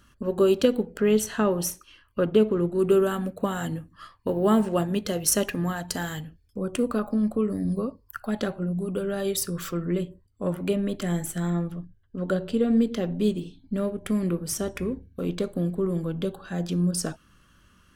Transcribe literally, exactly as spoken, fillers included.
Vuga oyite ku Press House odde ku luguudo lwa Mukwano obuwanvu bwa mita bisatu mu ataano. Bw'otuuka ku Nkulungo kwata ku luguudo lwa Yusufu Lule ovuge mita nsanvu. Vuga kilomita bbiri n'obutundu busatu oyite ku Nkulungo odde ku Haji Musa.